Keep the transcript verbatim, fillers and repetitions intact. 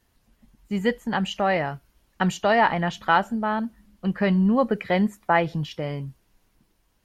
Sie sitzen am Steuer, am Steuer einer Straßenbahn und können nur begrenzt Weichen stellen.